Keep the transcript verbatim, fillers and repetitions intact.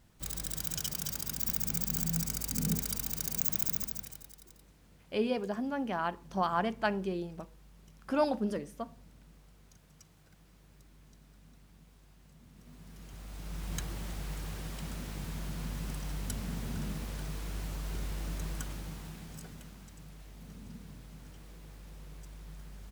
에이아이보다 한 단계 아래, 더 아래 단계인 막 그런 거 본 적 있어?